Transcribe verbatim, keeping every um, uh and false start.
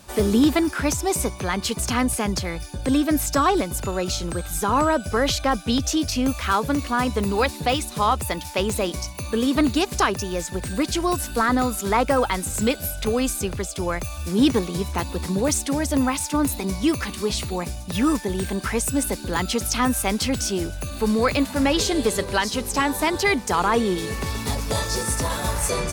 Believe in Christmas at Blanchardstown Centre. Believe in style inspiration with Zara, Bershka, B T two, Calvin Klein, The North Face, Hobbs and Phase eight. Believe in gift ideas with Rituals, Flannels, Lego and Smith's Toys Superstore. We believe that with more stores and restaurants than you could wish for, you'll believe in Christmas at Blanchardstown Centre too. For more information, visit blanchardstown centre dot I E.